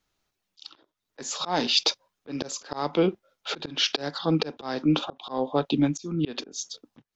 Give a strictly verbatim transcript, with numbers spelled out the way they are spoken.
Es reicht, wenn das Kabel für den stärkeren der beiden Verbraucher dimensioniert ist.